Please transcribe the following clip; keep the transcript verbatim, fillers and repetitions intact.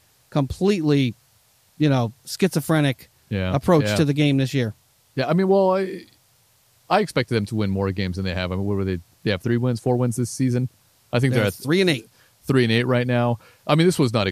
completely, you know, schizophrenic yeah, approach yeah. to the game this year. Yeah, I mean, well, I, I expected them to win more games than they have. I mean, what were they? They have three wins, four wins this season. I think they're, they're at three and eight. Three and eight right now. I mean, this was not